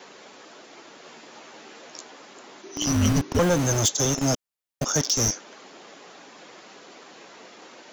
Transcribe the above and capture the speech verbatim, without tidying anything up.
И мини-поле для настольного хоккея.